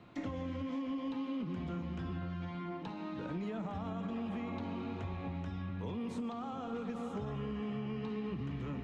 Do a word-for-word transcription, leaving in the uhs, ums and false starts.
Stunden, denn hier haben wir uns mal gefunden.